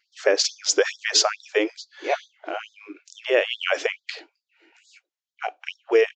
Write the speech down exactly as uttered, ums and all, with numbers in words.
first thing is the heavier side of things. Yeah. Um, yeah, you know, I think we're